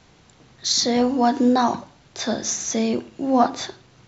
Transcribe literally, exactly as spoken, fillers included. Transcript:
Say what now? Say what?